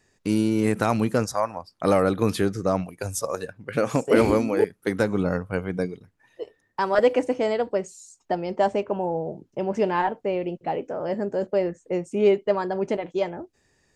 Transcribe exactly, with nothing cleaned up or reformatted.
Y estaba muy cansado nomás. A la hora del concierto estaba muy cansado ya. Pero, pero fue muy Sí. espectacular, fue espectacular. Además de que este género pues también te hace como emocionarte, brincar y todo eso, entonces pues eh, sí te manda mucha energía, ¿no?